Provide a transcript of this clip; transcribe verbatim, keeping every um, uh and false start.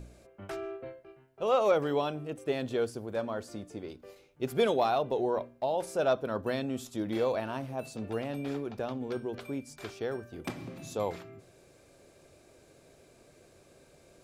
Hello everyone, it's Dan Joseph with M R C T V. It's been a while, but we're all set up in our brand new studio, and I have some brand new dumb liberal tweets to share with you. So